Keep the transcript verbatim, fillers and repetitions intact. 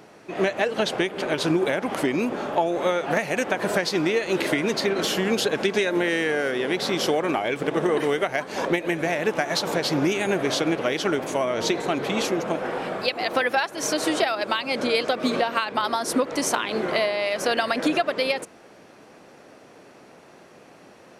Med al respekt, altså nu er du kvinde, og øh, hvad er det, der kan fascinere en kvinde til at synes, at det der med, jeg vil ikke sige sorte negle, for det behøver du ikke at have, men, men hvad er det, der er så fascinerende ved sådan et racerløb, for, set fra en piges synspunkt? Jamen, for det første, så synes jeg jo, at mange af de ældre biler har et meget, meget smukt design, øh, så når man kigger på det, jeg